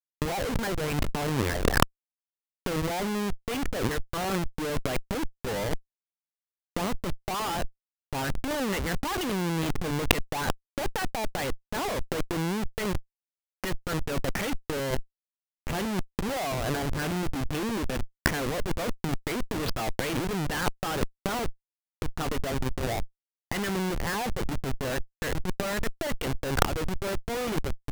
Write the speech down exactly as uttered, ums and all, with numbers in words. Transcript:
what is my brain telling me right now? So when you think that your phone feels like high school, that's a thought, or a feeling that you're having, and you need to look at that. Just that thought by itself. Like when you think this phone feels like high school, how do you feel? And then how do you behave? And kind of what results do you face to yourself, right? Even that thought itself is probably going to do that. And then when you add that you think there are certain people are in a circus and other people are playing with